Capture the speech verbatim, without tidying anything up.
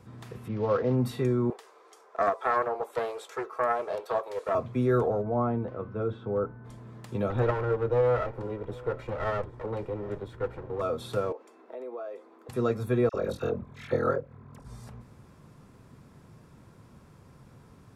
If you are into uh, paranormal things, true crime, and talking about beer or wine of those sort, you know, head on over there. I can leave a description, uh, a link in the description below. So, anyway, if you like this video, like I said, share it.